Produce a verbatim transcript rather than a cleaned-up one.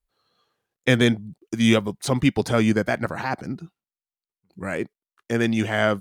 And then you have some people tell you that that never happened, right? And then you have